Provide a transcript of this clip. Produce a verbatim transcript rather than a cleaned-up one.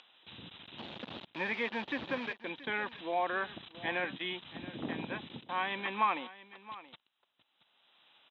An irrigation system that conserves water, energy, and thus time and money.